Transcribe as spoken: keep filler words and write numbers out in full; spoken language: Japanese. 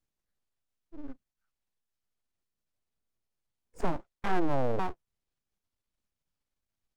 うん、そう、あの、